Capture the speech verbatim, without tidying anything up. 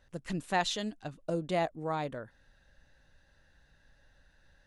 The Confession of Odette Ryder.